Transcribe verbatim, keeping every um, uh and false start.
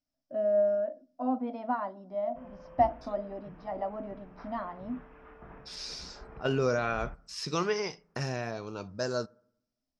eh, opere valide rispetto agli origi- ai lavori originali? Allora, secondo me è una bella